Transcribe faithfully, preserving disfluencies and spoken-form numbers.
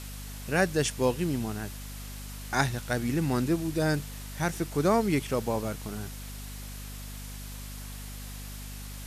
ردش باقی میماند. اهل قبیله مانده بودند حرف کدام یک را باور کنند.